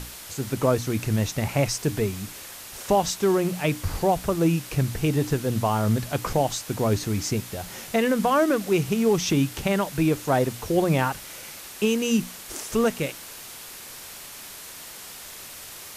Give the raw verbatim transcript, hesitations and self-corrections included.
of the Grocery Commissioner has to be fostering a properly competitive environment across the grocery sector, and an environment where he or she cannot be afraid of calling out any flicker,